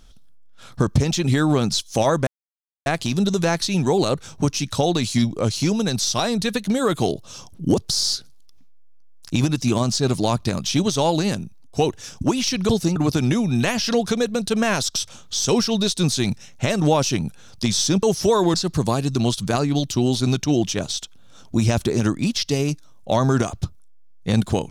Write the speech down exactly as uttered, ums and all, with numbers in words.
Her penchant here runs far back. Back even to the vaccine rollout, which she called a, hu- a human and scientific miracle. Whoops. Even at the onset of lockdown, she was all in. Quote, we should go think with a new national commitment to masks, social distancing, hand washing. These simple forwards have provided the most valuable tools in the tool chest. We have to enter each day armored up. End quote.